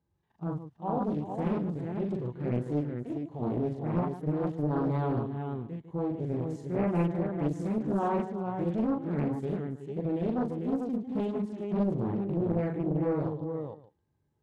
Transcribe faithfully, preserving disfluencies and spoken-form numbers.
Of all the examples of cryptocurrency, Bitcoin is perhaps the most well-known. Bitcoin is an experimental, decentralized digital currency that enables instant payments to anyone anywhere in the world.